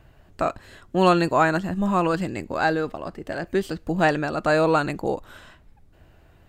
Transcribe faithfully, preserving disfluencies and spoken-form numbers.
Mutta mulla on niinku aina se, että mä haluaisin niinku älyvalot itselle, että pystyt puhelimella tai jollain niinku